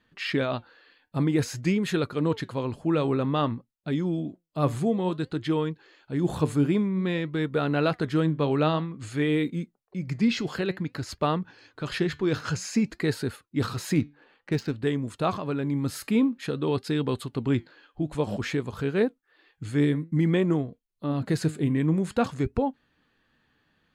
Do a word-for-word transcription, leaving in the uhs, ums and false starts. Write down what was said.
שהמייסדים של הקרנות שכבר הלכו לעולמם, היו, אהבו מאוד את הג'וינט, היו חברים בהנהלת הג'וינט בעולם, והקדישו חלק מכספם, כך שיש פה יחסית כסף, יחסית כסף די מובטח, אבל אני מסכים שהדור הצעיר בארצות הברית, הוא כבר חושב אחרת, וממנו הכסף איננו מובטח, ופה